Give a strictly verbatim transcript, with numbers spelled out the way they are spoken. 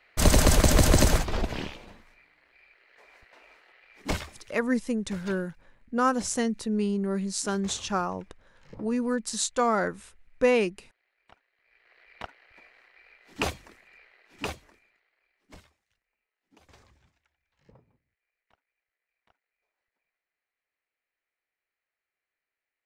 Everything to her, not a cent to me nor his son's child. We were to starve, beg.